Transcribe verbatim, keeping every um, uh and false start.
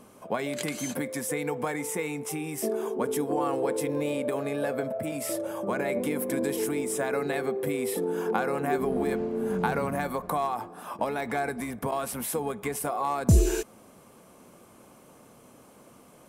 Why you taking pictures? Ain't nobody saying cheese. What you want, what you need, only love and peace. What I give to the streets, I don't have a piece. I don't have a whip, I don't have a car. All I got are these bars, I'm so against the odds.